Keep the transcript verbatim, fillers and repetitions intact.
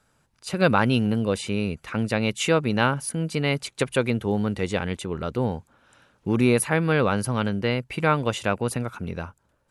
책을 많이 읽는 것이 당장의 취업이나 승진에 직접적인 도움은 되지 않을지 몰라도 우리의 삶을 완성하는 데 필요한 것이라고 생각합니다.